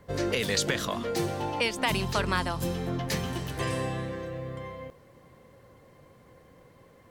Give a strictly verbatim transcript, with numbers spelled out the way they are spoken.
El Espejo. Estar informado.